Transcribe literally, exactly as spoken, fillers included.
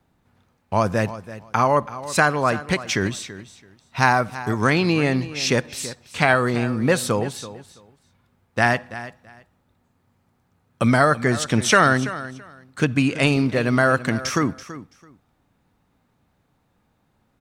are that our satellite pictures have Iranian ships carrying missiles that America is concerned could be aimed at American troops.